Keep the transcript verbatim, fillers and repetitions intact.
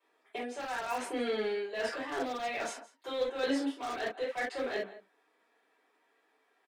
Jamen, så var jeg bare sådan, lad os gå hernede af, og så, det, det var ligesom som om, at det faktum, at